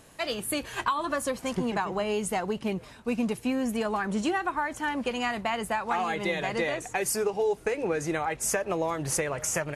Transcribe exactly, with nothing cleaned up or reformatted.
See, all of us are thinking about ways that we can we can diffuse the alarm. Did you have a hard time getting out of bed? Is that why oh, you even I did, invented I did. this? I, so the whole thing was, you know, I'd set an alarm to say like seven